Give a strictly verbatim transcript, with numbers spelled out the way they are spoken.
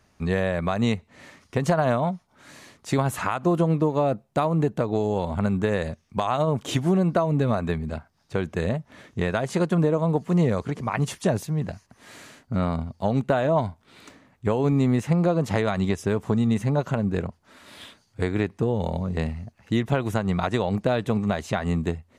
예, 많이 괜찮아요. 지금 한 사 도 정도가 다운됐다고 하는데 마음, 기분은 다운되면 안 됩니다. 절대. 예, 날씨가 좀 내려간 것 뿐이에요. 그렇게 많이 춥지 않습니다. 어, 엉따요. 여우님이 생각은 자유 아니겠어요? 본인이 생각하는 대로. 왜 그래 또. 예. 일팔구사 님 아직 엉따할 정도 날씨 아닌데